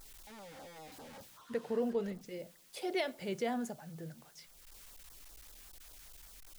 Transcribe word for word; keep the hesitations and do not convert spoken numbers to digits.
어, 어, 어. 근데 그런 거는 이제 최대한 배제하면서 만드는 거지.